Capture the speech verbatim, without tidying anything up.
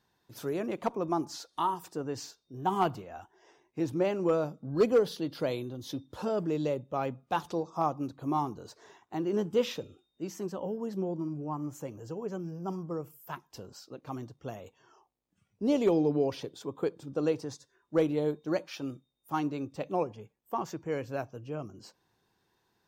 Only a couple of months after this nadir, his men were rigorously trained and superbly led by battle-hardened commanders. And in addition, these things are always more than one thing. There's always a number of factors that come into play. Nearly all the warships were equipped with the latest radio direction finding technology, far superior to that of the Germans.